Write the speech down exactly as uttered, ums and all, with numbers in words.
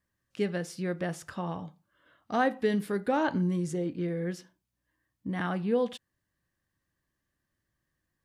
Give us your best call. I've been forgotten these eight years. Now you'll